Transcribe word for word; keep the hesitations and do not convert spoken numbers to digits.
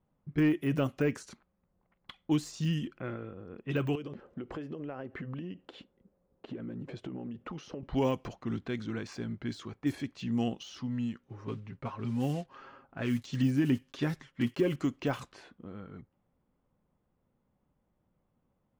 et d'un texte aussi euh, élaboré dans le président de la République, qui a manifestement mis tout son poids pour que le texte de la C M P soit effectivement soumis au vote du Parlement, a utilisé les, quatre, les quelques cartes euh,